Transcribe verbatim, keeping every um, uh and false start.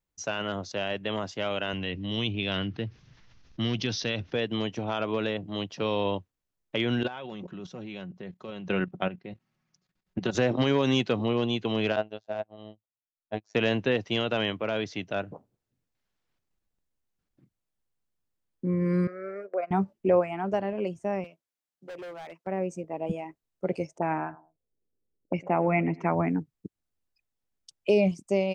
Sanas, o sea, es demasiado grande, es muy gigante. Mucho césped, muchos árboles, mucho... Hay un lago incluso gigantesco dentro del parque. Entonces es muy bonito, es muy bonito, muy grande, o sea, es un excelente destino también para visitar. Mm, bueno, lo voy a anotar a la lista de, de lugares para visitar allá, porque está, está bueno, está bueno. Este,